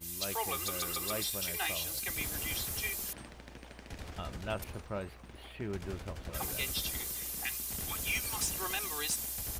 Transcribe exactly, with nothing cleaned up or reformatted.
like Problems her right when I saw her. Can be reduced to two. I'm not surprised she would do something like that. Against you. And what you must remember is